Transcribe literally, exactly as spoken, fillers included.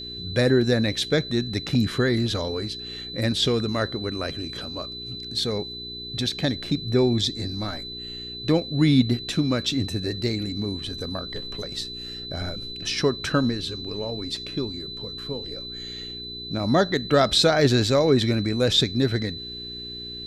better than expected, the key phrase always, and so the market would likely come up. So just kind of keep those in mind. Don't read too much into the daily moves of the marketplace. Uh, short-termism will always kill your portfolio. Now, market drop size is always going to be less significant